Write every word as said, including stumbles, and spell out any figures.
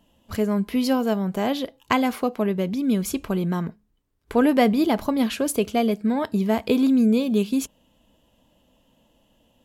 présente plusieurs avantages, à la fois pour le baby mais aussi pour les mamans. Pour le baby, la première chose, c'est que l'allaitement, il va éliminer les risques